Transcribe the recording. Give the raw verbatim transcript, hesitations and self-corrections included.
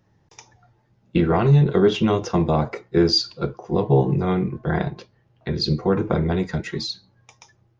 Iranian Original Tambak is a global known brand, and is imported by many countries.